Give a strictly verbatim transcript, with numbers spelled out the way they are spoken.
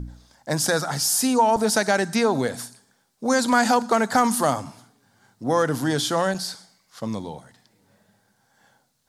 and says, I see all this I got to deal with. Where's my help going to come from? Word of reassurance from the Lord.